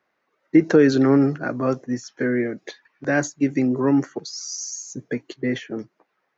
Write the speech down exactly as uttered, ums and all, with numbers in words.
Little is known about this period, thus giving room for speculation.